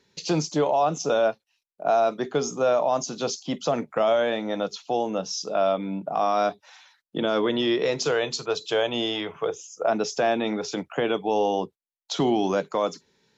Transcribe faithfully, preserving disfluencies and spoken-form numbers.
questions to answer uh, because the answer just keeps on growing in its fullness. Um, I, you know, when you enter into this journey with understanding this incredible tool that God's